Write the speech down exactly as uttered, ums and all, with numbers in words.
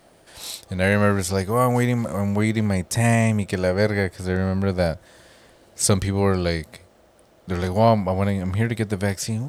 And I remember it's like, oh, I'm waiting, I'm waiting my time, y que la verga, because I remember that some people were like, they're like, well, I'm, I want I'm here to get the vaccine. Who